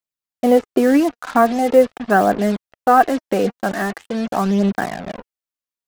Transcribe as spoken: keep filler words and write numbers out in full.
In his theory of cognitive development, thought is based on actions on the environment.